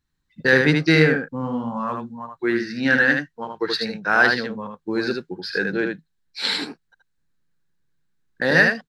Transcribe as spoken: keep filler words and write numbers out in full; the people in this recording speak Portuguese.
Deve ter um, alguma coisinha, né? Uma porcentagem, alguma coisa, pô, você é doido. É?